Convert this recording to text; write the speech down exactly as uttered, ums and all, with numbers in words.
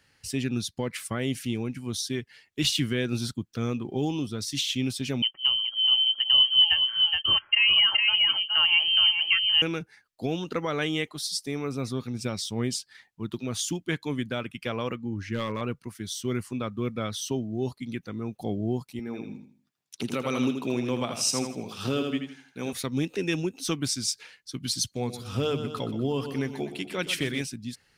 seja no Spotify, enfim, onde você estiver nos escutando ou nos assistindo, seja muito bacana como trabalhar em ecossistemas nas organizações. Eu estou com uma super convidada aqui, que é a Laura Gurgel. A Laura é professora e fundadora da Soul Working, que também é um coworking, né? um E trabalha muito com inovação, com hub, né? Vamos entender muito sobre esses, sobre esses pontos, hub, coworking, né? Com, o que, que é a diferença disso?